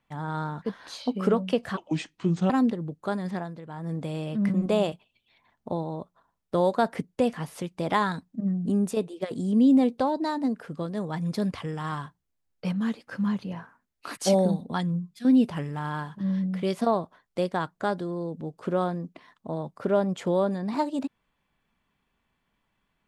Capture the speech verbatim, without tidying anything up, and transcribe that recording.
야, 어, 그치. 그렇게 가고 싶은 사람, 사람들 못 가는 사람들 많은데, 음, 근데, 어, 너가 그때 갔을 때랑, 음. 이제 네가 이민을 떠나는 그거는 완전 달라. 내 말이 그 말이야. 지금. 어, 완전히 달라. 음, 그래서 내가 아까도 뭐 그런, 어, 그런 조언은 하긴